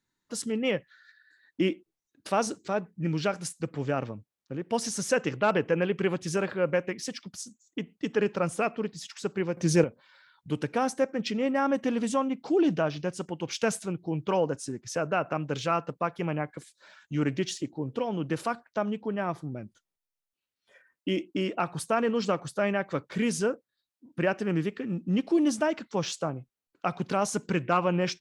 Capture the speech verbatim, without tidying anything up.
да сме ние. И това, това не можах да, да повярвам. Нали? После се сетих, да бе, те нали, приватизираха Б Т Г, всичко, и, и ретрансляторите, всичко се приватизира. До така степен, че ние нямаме телевизионни кули даже, деца под обществен контрол, деца се вика. Сега да, там държавата пак има някакъв юридически контрол, но де-факт там никой няма в момента. И, и ако стане нужда, ако стане някаква криза, приятелят ми вика, никой не знае какво ще стане. Ако трябва да се предава нещо